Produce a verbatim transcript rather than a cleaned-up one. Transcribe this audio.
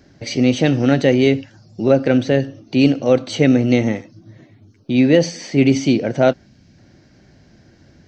Vaccination होना चाहिए वह क्रमशः तीन और छः महीने हैं। यूएस सीडीसी अर्थात